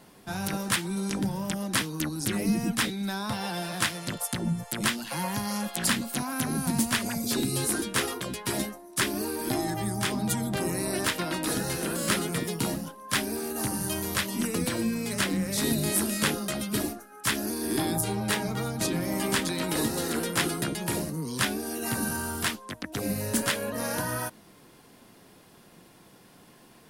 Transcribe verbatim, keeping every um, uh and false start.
How do on those empty nights? You'll have to find she's a go-getter. If you want to get the girl, yeah, she's a go-getter. It's a never-changing world. Get her out.